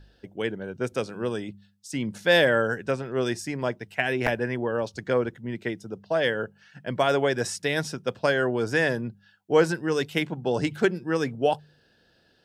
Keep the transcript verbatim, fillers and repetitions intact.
Like, wait a minute, this doesn't really seem fair. It doesn't really seem like the caddy had anywhere else to go to communicate to the player. And by the way, the stance that the player was in wasn't really capable. He couldn't really walk